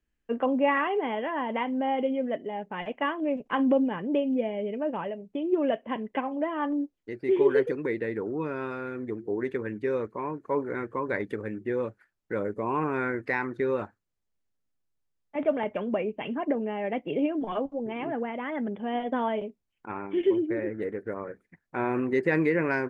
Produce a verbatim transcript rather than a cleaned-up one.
Con gái mà rất là đam mê đi du lịch là phải có nguyên album ảnh đem về thì nó mới gọi là một chuyến du lịch thành công đó anh. Vậy thì cô đã chuẩn bị đầy đủ uh, dụng cụ đi chụp hình chưa? Có có có gậy chụp hình chưa? Rồi có uh, cam chưa? Nói chung là chuẩn bị sẵn hết đồ nghề rồi đó, chỉ thiếu mỗi quần áo là qua đó là mình thuê thôi. À ok, vậy được rồi. À, vậy thì anh nghĩ rằng là